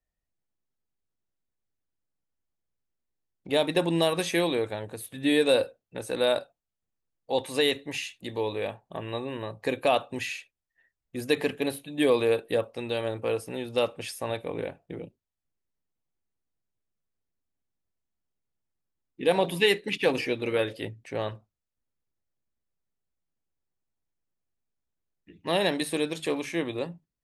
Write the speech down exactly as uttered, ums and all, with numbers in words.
Ya bir de bunlarda şey oluyor kanka. Stüdyoya da mesela otuza yetmiş gibi oluyor. Anladın mı? kırka altmış. yüzde kırkını stüdyo oluyor yaptığın dövmenin parasını. yüzde altmışı sana kalıyor gibi. İrem otuza yetmiş çalışıyordur belki şu an. Aynen bir süredir çalışıyor bir de.